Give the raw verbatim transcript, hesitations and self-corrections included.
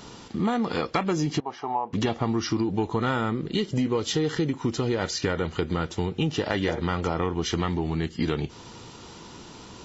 من قبل از اینکه با شما گپم رو شروع بکنم یک دیباچه خیلی کوتاهی عرض کردم خدمتون، این که اگر من قرار باشه من به عنوان یک ایرانی